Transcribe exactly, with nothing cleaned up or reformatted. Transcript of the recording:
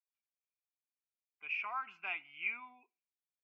The shards that you